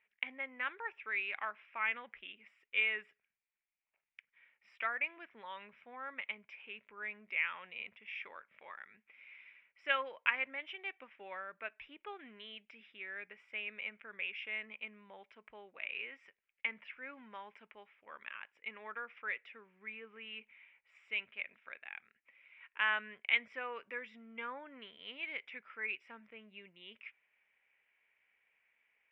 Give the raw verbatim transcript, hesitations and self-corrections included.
And then number three, our final piece, is starting with long form and tapering down into short form. So I had mentioned it before, but people need to hear the same information in multiple ways and through multiple formats in order for it to really sink in for them. Um, and so there's no need to create something unique